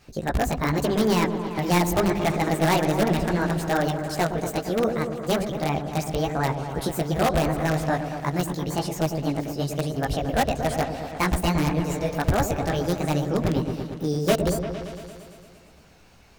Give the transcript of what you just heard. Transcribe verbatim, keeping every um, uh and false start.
какие-то вопросы. А, но тем не менее, я вспомнил, когда, когда мы разговаривали с другом, я вспомнил о том, что я читал какую-то статью от девушки, которая, кажется, приехала учиться в Европу, и она сказала, что одно из таких бесящих свойств студентов студенческой жизни вообще в Европе, это то, что там постоянно люди задают вопросы, которые ей казались глупыми, и ей это бесит.